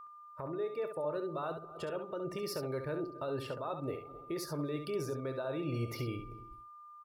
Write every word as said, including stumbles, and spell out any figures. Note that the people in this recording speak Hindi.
हमले के फौरन बाद चरमपंथी संगठन अल-शबाब ने इस हमले की जिम्मेदारी ली थी।